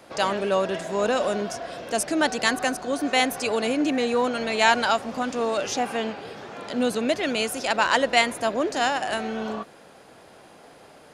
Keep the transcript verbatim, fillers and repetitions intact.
downgeloadet wurde. Und das kümmert die ganz, ganz großen Bands, die ohnehin die Millionen und Milliarden auf dem Konto scheffeln, nur so mittelmäßig, aber alle Bands darunter. Ähm